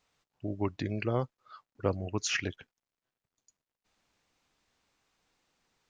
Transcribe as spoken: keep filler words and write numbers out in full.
Hugo Dingler oder Moritz Schlick.